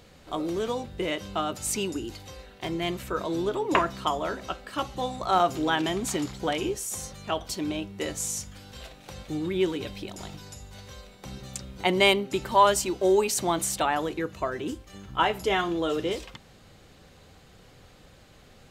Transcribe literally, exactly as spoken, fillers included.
a little bit of seaweed. And then for a little more color, a couple of lemons in place help to make this really appealing. And then because you always want style at your party, I've downloaded